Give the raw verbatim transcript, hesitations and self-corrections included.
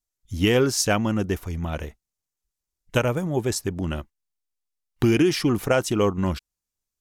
El seamănă defăimare. Dar avem o veste bună. Pârâșul fraților noștri,